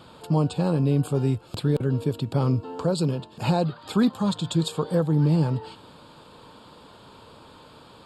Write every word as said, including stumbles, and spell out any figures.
Montana, named for the three hundred fifty pound president, had three prostitutes for every man.